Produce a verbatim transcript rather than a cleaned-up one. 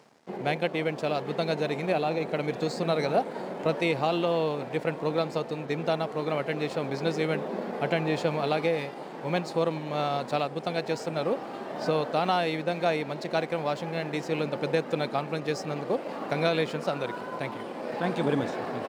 Banquet event చాలా అద్భుతంగా జరిగింది. అలాగే ఇక్కడ మీరు చూస్తున్నారు కదా, ప్రతి హాల్లో డిఫరెంట్ ప్రోగ్రామ్స్ అవుతుంది. దిమ్తానా ప్రోగ్రామ్ అటెండ్ చేసాం, బిజినెస్ ఈవెంట్ అటెండ్ చేసాం, అలాగే ఉమెన్స్ ఫోరం చాలా అద్భుతంగా చేస్తున్నారు. సో తానా ఈ విధంగా ఈ మంచి కార్యక్రమం వాషింగ్టన్ డీసీలో ఇంత పెద్ద ఎత్తున కాన్ఫరెన్స్ చేస్తున్నందుకు కంగ్రాచులేషన్స్ అందరికీ. Thank you thank you very much.